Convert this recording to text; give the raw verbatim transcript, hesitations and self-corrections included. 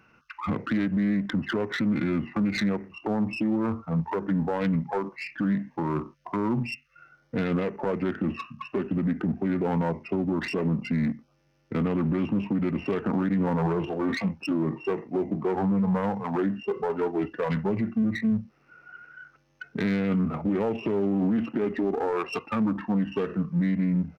Uh, P A B Construction is finishing up the storm sewer and prepping Vine and Park Street for curbs, and that project is expected to be completed on October seventeenth. In other business, we did a second reading on a resolution to accept local government amount and rates set by the Eau County Budget Commission. And we also rescheduled our September twenty-second meeting